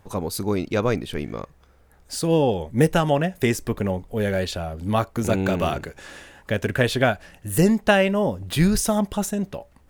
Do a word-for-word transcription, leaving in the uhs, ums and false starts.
とかもすごいやばいんでしょ今。そうメタもね Facebook の親会社マーク・ザッカーバーグがやってる会社が全体の じゅうさんパーセント